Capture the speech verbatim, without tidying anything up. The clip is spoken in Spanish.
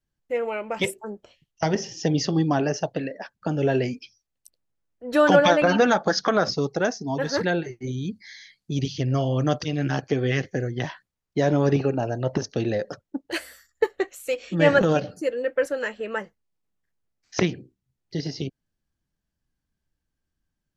Se demoran Que, bastante. ¿sabes? Se me hizo muy mala esa pelea cuando la leí. Yo no la leí. Comparándola pues con las otras, no, yo sí Ajá. la leí y dije, no, no tiene nada que ver, pero ya, ya no digo nada, no te spoileo. Sí, y además que Mejor. pusieron el personaje mal. Sí, sí, sí, sí.